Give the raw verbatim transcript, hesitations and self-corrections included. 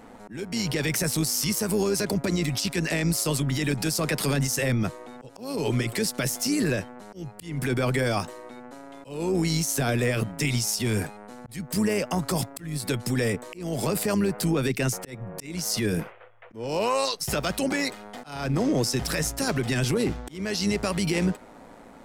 Le Big avec sa sauce si savoureuse accompagnée du Chicken M sans oublier le deux cent quatre-vingt-dix M. Oh, mais que se passe-t-il? On pimpe le burger. Oh oui, ça a l'air délicieux. Du poulet, encore plus de poulet. Et on referme le tout avec un steak délicieux. Oh, ça va tomber! Ah non, c'est très stable, bien joué. Imaginé par Big M.